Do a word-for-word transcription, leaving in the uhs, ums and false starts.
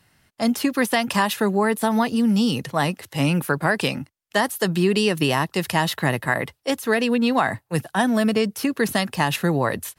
And two percent cash rewards on what you need, like paying for parking. That's the beauty of the Active Cash credit card. It's ready when you are, with unlimited two percent cash rewards.